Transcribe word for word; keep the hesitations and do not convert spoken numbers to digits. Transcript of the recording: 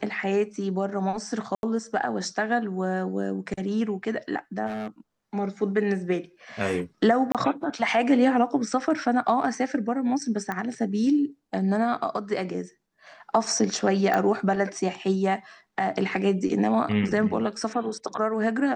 لحياتي بره مصر خالص بقى واشتغل و... و... وكارير وكده، لا ده مرفوض بالنسبة لي. ايوه لو بخطط لحاجة ليها علاقة بالسفر فأنا اه أسافر بره مصر، بس على سبيل إن أنا أقضي أجازة، أفصل شوية، أروح بلد سياحية، آه الحاجات دي. إنما زي ما امم بقولك سفر واستقرار وهجرة